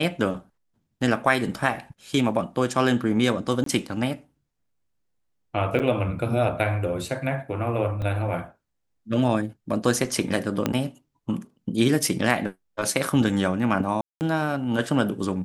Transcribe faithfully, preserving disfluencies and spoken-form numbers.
ép được, nên là quay điện thoại khi mà bọn tôi cho lên Premiere bọn tôi vẫn chỉnh được nét. À, tức là mình có thể là tăng độ sắc nét của nó lên lên hả bạn? Đúng rồi, bọn tôi sẽ chỉnh lại được độ nét. Ý là chỉnh lại được, nó sẽ không được nhiều nhưng mà nó nó nói chung là đủ dùng.